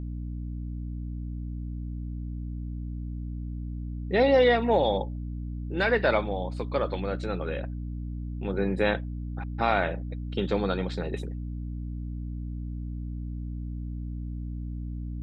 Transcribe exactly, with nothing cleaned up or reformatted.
いやいやいや、もう、慣れたらもうそこから友達なので、もう全然、はい、緊張も何もしないですね。